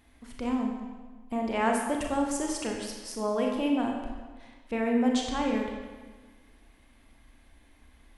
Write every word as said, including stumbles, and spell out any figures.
down, and as the twelve sisters slowly came up, very much tired,